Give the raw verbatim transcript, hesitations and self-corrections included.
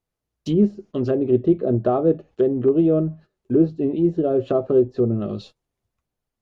Dies und seine Kritik an David Ben-Gurion lösten in Israel scharfe Reaktionen aus.